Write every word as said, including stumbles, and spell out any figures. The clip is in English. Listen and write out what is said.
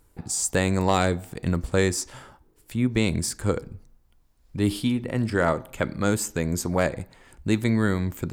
staying alive in a place few beings could. The heat and drought kept most things away, leaving room for the